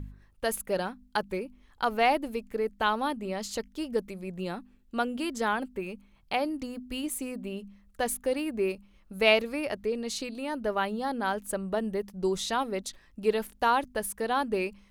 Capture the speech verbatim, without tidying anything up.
ਤਸਕਰਾਂ ਅਤੇ ਅਵੈਧ ਵਿਕਰੇਤਾਵਾਂ ਦੀਆਂ ਸ਼ੱਕੀ ਗਤੀਵਿਧੀਆਂ ਮੰਗੇ ਜਾਣ ਤੇ ਐੱਨ ਡੀ ਪੀ ਸੀ ਦੀ ਤਸਕਰੀ ਦੇ ਵੇਰਵੇ ਅਤੇ ਨਸ਼ੀਲੀਆਂ ਦਵਾਈਆਂ ਨਾਲ ਸਬੰਧਿਤ ਦੋਸ਼ਾਂ ਵਿੱਚ ਗ੍ਰਿਫਤਾਰ ਤਸਕਰਾਂ ਦੇ